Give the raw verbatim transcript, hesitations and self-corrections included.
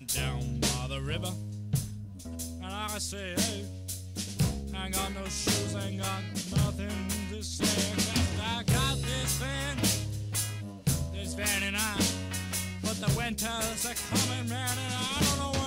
down by the river, and I say, hey, I ain't got no shoes, ain't got nothing to say, except I got this van, this van and I, but the winters are coming, man, and I don't know